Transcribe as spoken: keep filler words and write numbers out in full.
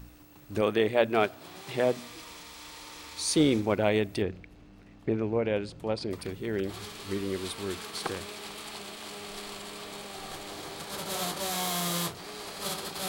though they had not had seen what I had did. May the Lord add his blessing to the hearing, reading of his word this day.